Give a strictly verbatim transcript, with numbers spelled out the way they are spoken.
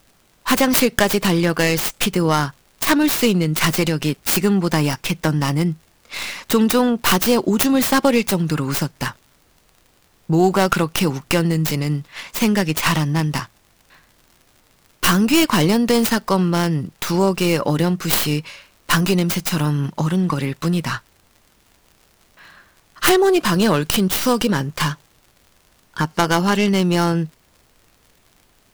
화장실까지 달려갈 스피드와 참을 수 있는 자제력이 지금보다 약했던 나는 종종 바지에 오줌을 싸버릴 정도로 웃었다. 뭐가 그렇게 웃겼는지는 생각이 잘 안 난다. 방귀에 관련된 사건만 두어 개의 어렴풋이 방귀 냄새처럼 어른거릴 뿐이다. 할머니 방에 얽힌 추억이 많다. 아빠가 화를 내면